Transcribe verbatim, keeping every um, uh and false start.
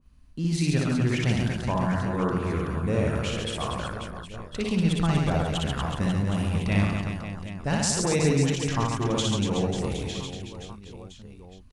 Easy to understand, barring a word here or there, says Father, taking his pipe out of his mouth and laying it down. That's the way they used to talk to us in the old days.